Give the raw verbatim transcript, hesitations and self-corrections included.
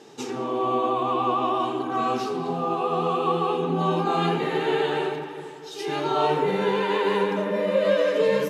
Прошло много лет, с человеком